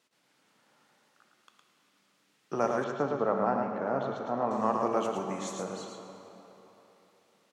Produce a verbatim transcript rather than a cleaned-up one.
Les restes bramàniques estan al nord de les budistes.